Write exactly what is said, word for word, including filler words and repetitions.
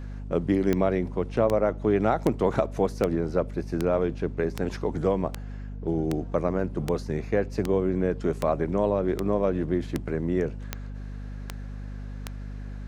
bili Marinko Čavara, koji je nakon toga postavljen za predsjedavajućeg predstavničkog doma u parlamentu Bosne i Hercegovine. Tu je Fadir Novavić, bivši premijer